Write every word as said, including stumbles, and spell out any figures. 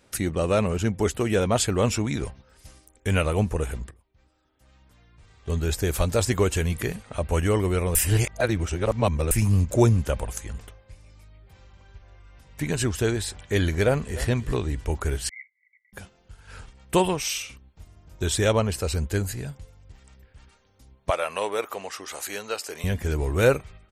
ciudadano ese impuesto y además se lo han subido. En Aragón, por ejemplo, donde este fantástico Echenique apoyó el gobierno de cincuenta por ciento. Fíjense ustedes el gran ejemplo de hipocresía. Todos deseaban esta sentencia para no ver cómo sus haciendas tenían que devolver